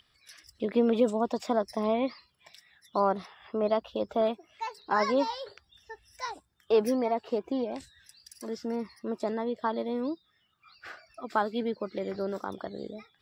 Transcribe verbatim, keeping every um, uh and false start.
क्योंकि मुझे बहुत अच्छा लगता है। और मेरा खेत है आगे, ये भी मेरा खेत ही है और इसमें मैं चना भी खा ले रही हूँ और पालकी भी खोट ले रही हूँ, दोनों काम कर रही है।